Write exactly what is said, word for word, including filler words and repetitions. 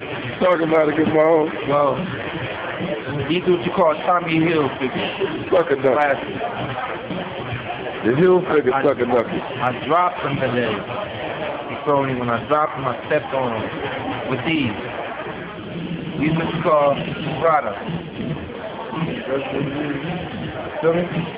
Talk about it, get my own. Well, these are what you call Tommy Hilfiger. Sucker ducky. The Hilfiger sucker ducky. I dropped them today. You told me when I dropped them, I stepped on them with these. These are what you call Prada. Feel me?